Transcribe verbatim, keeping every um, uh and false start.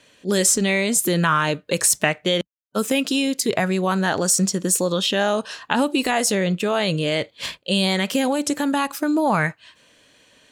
listeners than I expected. So thank you to everyone that listened to this little show. I hope you guys are enjoying it, and I can't wait to come back for more.